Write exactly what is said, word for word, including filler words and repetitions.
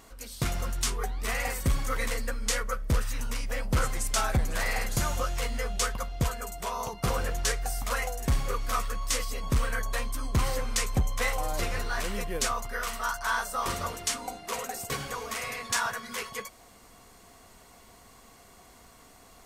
She gon' do her dance, twerking in the mirror before she leaving, worried about her plans. Putting in work up on the wall, going to break a sweat. No competition, doing her thing too, we should make a bet. Jigging like a dog, girl, my eyes all on you. Gonna stick your hand out and make it